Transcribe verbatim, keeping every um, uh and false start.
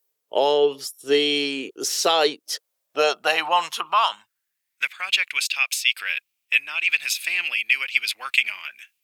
of the site that they want to bomb. The project was top secret, and not even his family knew what he was working on.